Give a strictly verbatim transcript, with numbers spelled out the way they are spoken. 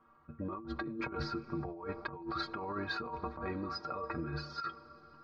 What most interested the boy told the stories of the famous alchemists.